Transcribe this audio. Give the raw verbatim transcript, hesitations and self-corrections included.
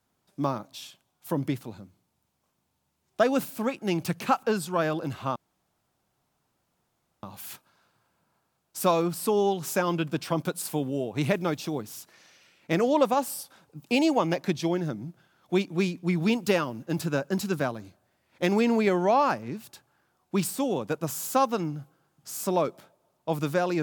march from Bethlehem. They were threatening to cut Israel in half. So Saul sounded the trumpets for war. He had no choice. And all of us, anyone that could join him, we, we, we went down into the, into the valley. And when we arrived, we saw that the southern slope of the valley of